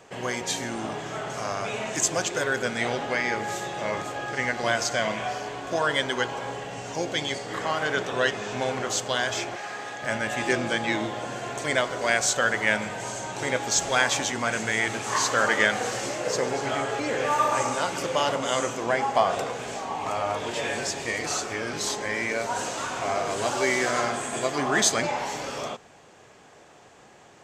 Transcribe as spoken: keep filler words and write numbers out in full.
way to, uh, it's much better than the old way of, of putting a glass down, pouring into it, hoping you caught it at the right moment of splash, and if you didn't, then you clean out the glass, start again, clean up the splashes you might have made, start again. So what we do here, I knock the bottom out of the right bottle, uh, which in this case is a, uh, a lovely, uh, lovely Riesling.